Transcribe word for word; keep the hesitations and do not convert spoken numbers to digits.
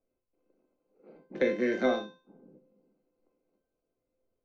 嘿嘿哈。